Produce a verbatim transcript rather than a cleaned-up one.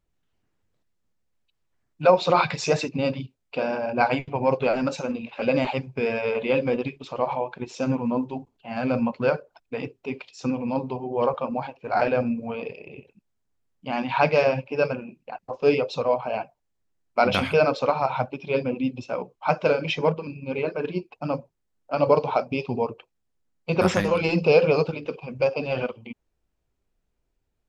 لا بصراحة كسياسة نادي كلعيبة برضه، يعني مثلا اللي خلاني أحب ريال مدريد بصراحة هو كريستيانو رونالدو. يعني أنا لما طلعت لقيت كريستيانو رونالدو هو رقم واحد في العالم، ويعني حاجة كده من يعني خرافية بصراحة يعني. ده علشان ح- كده أنا بصراحة حبيت ريال مدريد بسببه، حتى لما مشي برضه من ريال مدريد أنا أنا برضه حبيته برضه. أنت ده مثلا قول حقيقي. لي أنت إيه الرياضات اللي أنت بتحبها تانية غير دي؟